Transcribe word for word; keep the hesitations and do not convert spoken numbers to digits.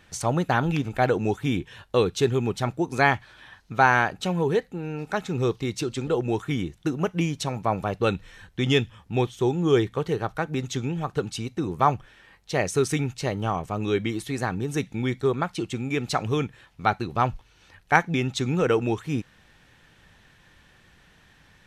sáu mươi tám nghìn ca đậu mùa khỉ ở trên hơn một trăm quốc gia. Và trong hầu hết các trường hợp thì triệu chứng đậu mùa khỉ tự mất đi trong vòng vài tuần. Tuy nhiên, một số người có thể gặp các biến chứng hoặc thậm chí tử vong. Trẻ sơ sinh, trẻ nhỏ và người bị suy giảm miễn dịch nguy cơ mắc triệu chứng nghiêm trọng hơn và tử vong. Các biến chứng ở đậu mùa khỉ